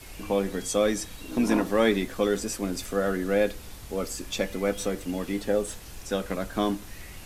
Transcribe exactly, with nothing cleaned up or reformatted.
quality for its size. Comes in a variety of colours. This one is Ferrari red, but check the website for more details, Zelcar dot com.